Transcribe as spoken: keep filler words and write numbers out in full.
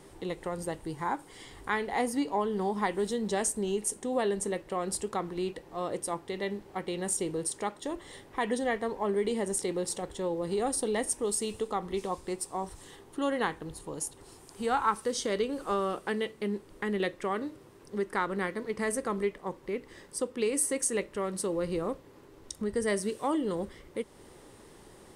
electrons that we have. And as we all know, hydrogen just needs two valence electrons to complete uh, its octet and attain a stable structure. Hydrogen atom already has a stable structure over here. So let's proceed to complete octets of fluorine atoms first. Here, after sharing uh, an, an, an electron with carbon atom, it has a complete octet. So place six electrons over here, because as we all know, it